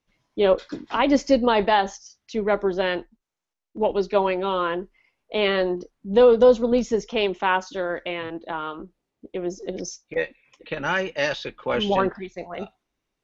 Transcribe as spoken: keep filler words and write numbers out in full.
you know, I just did my best to represent what was going on, and th those releases came faster, and um, it was it was can, can I ask a question more increasingly? Uh,